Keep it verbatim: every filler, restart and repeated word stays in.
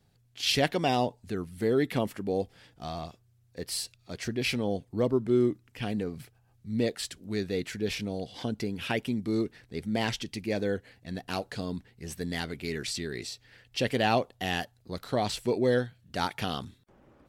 check them out. They're very comfortable. Uh, it's a traditional rubber boot kind of mixed with a traditional hunting hiking boot. They've mashed it together, and the outcome is the Navigator series. Check it out at lacrosse footwear dot com.